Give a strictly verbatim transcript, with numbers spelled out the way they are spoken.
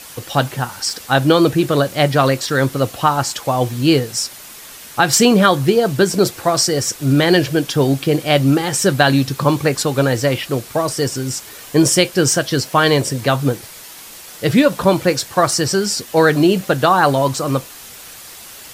the podcast. I've known the people at Agile X R M for the past twelve years. I've seen how their business process management tool can add massive value to complex organizational processes in sectors such as finance and government. If you have complex processes or a need for dialogues on the